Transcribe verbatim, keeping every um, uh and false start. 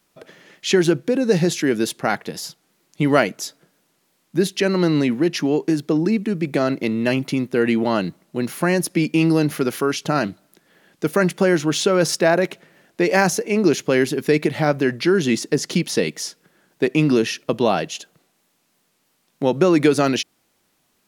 shares a bit of the history of this practice. He writes, "This gentlemanly ritual is believed to have begun in nineteen thirty-one, when France beat England for the first time. The French players were so ecstatic, they asked the English players if they could have their jerseys as keepsakes. The English obliged." Well, Billy goes on to